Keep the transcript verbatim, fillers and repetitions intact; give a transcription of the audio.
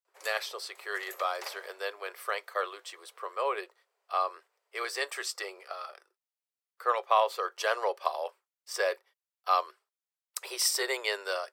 national security advisor, and then when Frank Carlucci was promoted, um, it was interesting. Uh, Colonel Powell, or General Powell, said um, he's sitting in the